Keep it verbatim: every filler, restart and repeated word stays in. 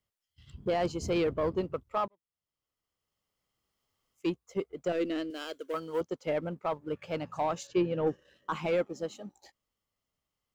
Yeah, as you say, you're building, but probably feet to, down in uh, the Burn Road determined probably kind of cost you, you know, a higher position.